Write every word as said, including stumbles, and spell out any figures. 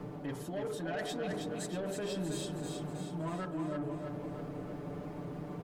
It floats, and actually, stillfish is smarter when they're